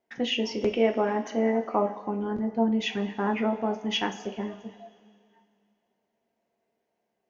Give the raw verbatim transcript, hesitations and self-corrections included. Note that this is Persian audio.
وقتش رسیده که عبارت کارکنان دانش‌محور را بازنشسته کرده.